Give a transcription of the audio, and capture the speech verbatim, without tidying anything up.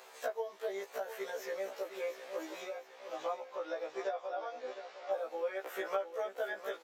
esta compra y este financiamiento que hoy día nos vamos con la carpeta bajo la manga para poder firmar prontamente el